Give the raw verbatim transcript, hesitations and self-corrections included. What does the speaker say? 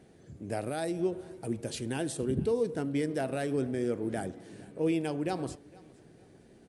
De arraigo habitacional sobre todo y también de arraigo del medio rural. Hoy inauguramos